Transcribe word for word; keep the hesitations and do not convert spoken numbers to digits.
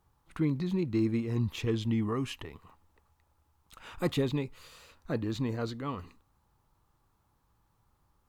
between Disney Davy and Chesney Roasting. Hi, Chesney. Hi, Disney. How's it going?